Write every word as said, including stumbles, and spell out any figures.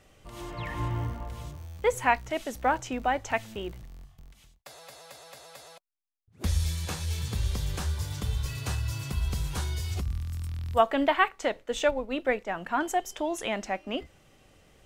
This hack tip is brought to you by TechFeed. Welcome to Hack Tip, the show where we break down concepts, tools, and techniques